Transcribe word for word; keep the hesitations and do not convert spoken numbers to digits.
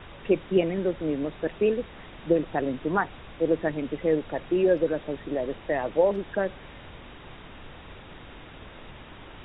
que tienen los mismos perfiles del talento humano, de los agentes educativos, de las auxiliares pedagógicas,